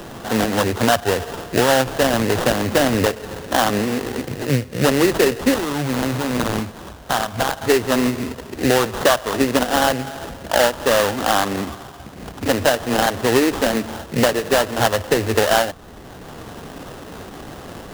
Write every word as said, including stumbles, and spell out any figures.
when you come up with, you're all saying the same thing, that um, when we say two, we mean uh, baptism, Lord's Supper. He's going to add also um, confession and absolution, but it doesn't have a physical element.